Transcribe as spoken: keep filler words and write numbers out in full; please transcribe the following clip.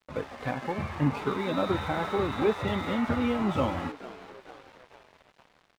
Tackle, and Curry, another tackle, is with him into the end zone.